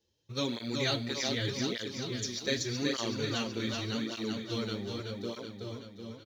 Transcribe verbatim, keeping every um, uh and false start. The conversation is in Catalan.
Do memorial que s'hi hagi existeix en una obra d'art original i autora.